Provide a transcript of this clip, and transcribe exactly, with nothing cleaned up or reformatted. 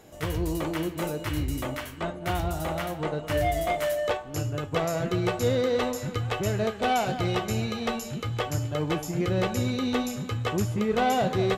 ಓ ಗೆಳತಿ ನನ್ನ ಒಡತಿ ನನ್ನ ಬಾಡಿಗೆ ಬೆಳಕಾದೆ ನೀ ನನ್ನ ಉಸಿರಲಿ ಉಸಿರಾದೆ